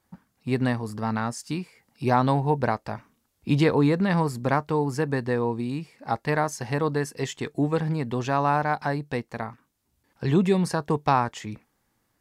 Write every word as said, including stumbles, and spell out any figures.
jedného z dvanástich, Jánovho brata. Ide o jedného z bratov Zebedeových a teraz Herodes ešte uvrhne do žalára aj Petra. Ľuďom sa to páči.